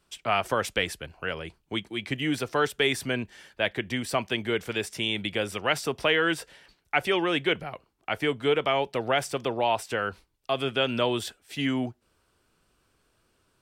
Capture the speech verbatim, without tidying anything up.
uh, first baseman, really. We we could use a first baseman that could do something good for this team because the rest of the players I feel really good about. I feel good about the rest of the roster other than those few